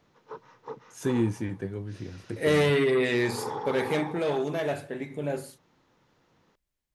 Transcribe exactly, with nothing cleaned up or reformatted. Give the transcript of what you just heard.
Sí, sí, tengo mis hijas pequeñas. Eh, por ejemplo, una de las películas